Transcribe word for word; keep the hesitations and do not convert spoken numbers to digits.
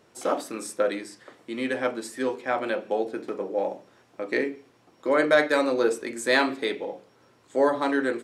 Substance studies, you need to have the steel cabinet bolted to the wall. Okay? Going back down the list, exam table, four hundred